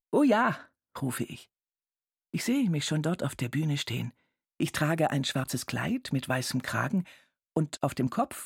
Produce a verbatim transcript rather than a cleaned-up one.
»Oh ja«, rufe ich. Ich sehe mich schon dort auf der Bühne stehen. Ich trage ein schwarzes Kleid mit weißem Kragen und auf dem Kopf